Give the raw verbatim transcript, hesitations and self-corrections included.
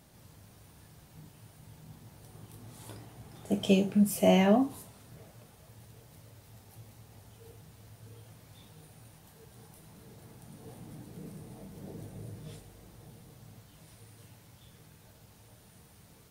Sequei o pincel.